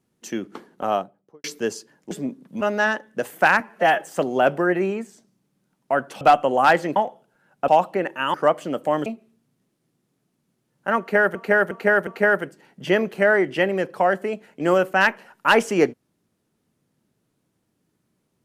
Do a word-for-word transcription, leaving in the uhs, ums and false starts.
to uh, push this. On that, the fact that celebrities are talking about the lies and talking out corruption in the pharmacy. I don't care if it care if it care if it care if it's Jim Carrey or Jenny McCarthy. You know the fact? I see a